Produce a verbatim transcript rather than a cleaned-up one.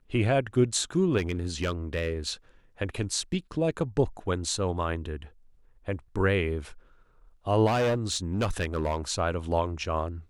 He had good schooling in his young days, and can speak like a book when so minded. And brave, a lion's nothing alongside of Long John.